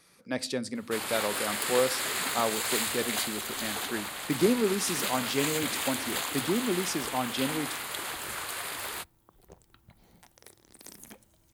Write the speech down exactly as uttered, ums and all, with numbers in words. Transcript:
NextGen's going to break that all down for us uh, with what you get into with Hitman three. The game releases on January twentieth. The game releases on January twentieth.